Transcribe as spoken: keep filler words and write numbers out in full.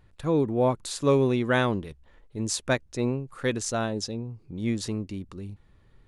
Toad walked slowly round it, inspecting, criticizing, musing deeply.